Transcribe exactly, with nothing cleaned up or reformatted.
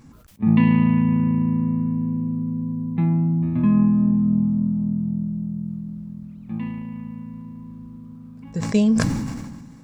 The theme